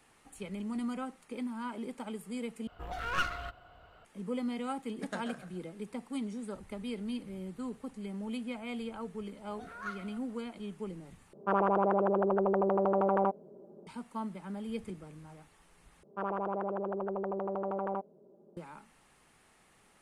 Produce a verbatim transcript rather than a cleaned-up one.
يعني المونومرات كأنها القطع الصغيرة في البوليمرات القطعة الكبيرة لتكوين جزء كبير ذو كتلة مولية عالية أو بولي أو يعني هو البوليمر. التحكم بعملية البرمجة.